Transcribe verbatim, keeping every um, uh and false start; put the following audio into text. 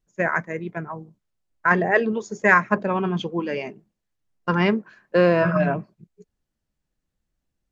ساعة تقريبا، أو على الأقل نص ساعة حتى لو أنا مشغولة يعني. تمام. آه